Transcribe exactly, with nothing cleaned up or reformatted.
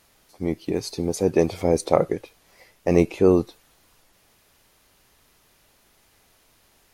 Prometheus to misidentify his target, and he killed